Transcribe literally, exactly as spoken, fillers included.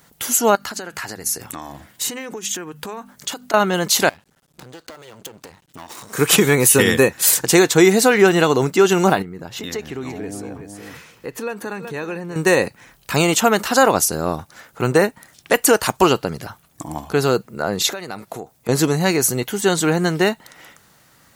투수와 타자를 다 잘했어요. 어. 신일고 시절부터 쳤다 하면은 칠 할, 던졌다 하면 영 점대. 어. 그렇게 유명했었는데 예. 제가 저희 해설위원이라고 너무 띄워주는 건 아닙니다. 실제 예. 기록이 그랬어요. 그랬어요. 애틀란타랑 계약을 했는데 당연히 처음엔 타자로 갔어요. 그런데 배트가 다 부러졌답니다. 어. 그래서 난 시간이 남고 연습은 해야겠으니 투수 연습을 했는데